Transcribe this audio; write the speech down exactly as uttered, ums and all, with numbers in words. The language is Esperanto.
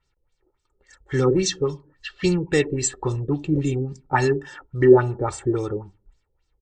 Floriso sin petis konduki lin al Blankafloro.